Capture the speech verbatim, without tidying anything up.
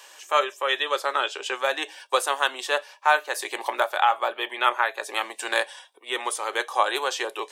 فایده واسه نداشته باشه، ولی واسه همیشه هر کسی که میخوام دفعه اول ببینم، هر کسی میگم میتونه یه مصاحبه کاری باشه یا